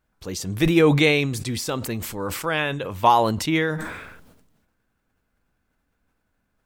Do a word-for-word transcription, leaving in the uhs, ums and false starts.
play some video games, do something for a friend, volunteer.